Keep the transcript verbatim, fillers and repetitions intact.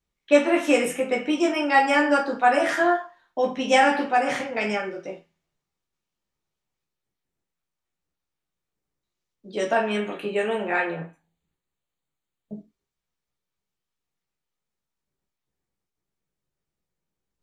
¿Qué prefieres? ¿Que te pillen engañando a tu pareja o pillar a tu pareja engañándote? Yo también, porque yo no engaño.